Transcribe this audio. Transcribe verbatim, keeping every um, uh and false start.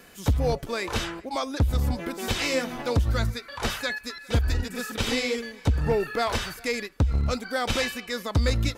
was foreplay. With my lips in some bitch's ear. Don't stress it, I sexed it, left it to disappear. Roll, bounce, and skated. Underground basic as I make it.